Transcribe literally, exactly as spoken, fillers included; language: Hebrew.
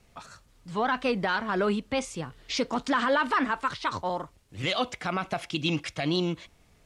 אך... דבורה קידר הלא היא פסיה, שקוטלה הלבן הפך שחור. ועוד כמה תפקידים קטנים